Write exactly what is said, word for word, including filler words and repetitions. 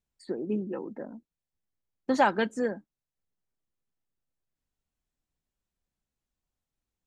水里游的，多少个字？